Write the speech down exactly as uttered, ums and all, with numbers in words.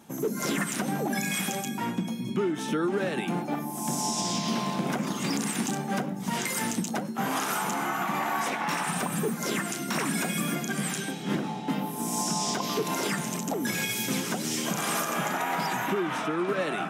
Booster ready. Booster ready.